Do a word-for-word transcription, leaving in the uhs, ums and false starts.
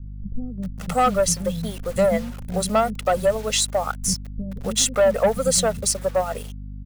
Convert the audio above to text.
The progress of the heat within was marked by yellowish spots, which spread over the surface of the body,